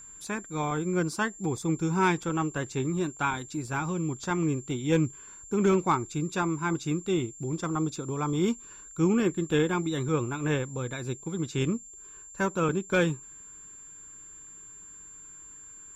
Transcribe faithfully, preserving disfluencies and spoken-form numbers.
Xét gói ngân sách bổ sung thứ hai cho năm tài chính hiện tại trị giá hơn một trăm nghìn tỷ yên, tương đương khoảng chín trăm hai mươi chín tỷ bốn trăm năm mươi triệu đô la Mỹ, cứu nền kinh tế đang bị ảnh hưởng nặng nề bởi đại dịch covid mười chín. Theo tờ Nikkei,